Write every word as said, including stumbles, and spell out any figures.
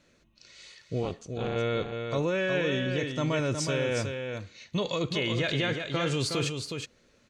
От, От, е, але, але, як на мене, як це... це... Ну, окей, я, я, я, я кажу з точки